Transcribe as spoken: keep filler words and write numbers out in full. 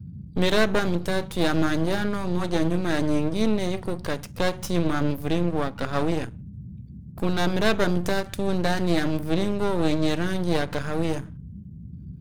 Miraba mitatu ya manjano, moja nyuma ya nyingine, iko katikati mwa mviringo wa kahawia. Kuna miraba mitatu ndani ya mviringo wenye rangi ya kahawia.